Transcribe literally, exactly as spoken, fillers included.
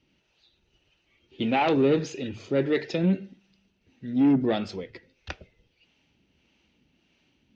He now lives in Fredericton, New Brunswick.